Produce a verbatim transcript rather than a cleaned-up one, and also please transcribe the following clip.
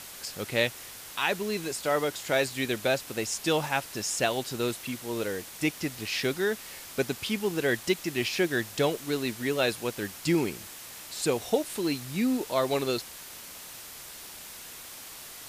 okay? I believe that Starbucks tries to do their best, but they still have to sell to those people that are addicted to sugar. But the people that are addicted to sugar don't really realize what they're doing. So hopefully you are one of those